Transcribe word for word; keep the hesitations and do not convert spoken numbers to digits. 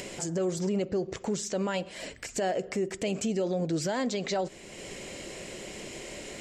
da Ursulina pelo percurso também que, tá, que, que tem tido ao longo dos anos, em que já